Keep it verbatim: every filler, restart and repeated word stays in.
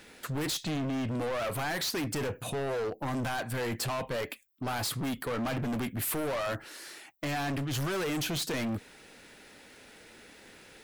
Which do you need more of? I actually did a poll on that very topic last week, or it might have been the week before, and it was really interesting.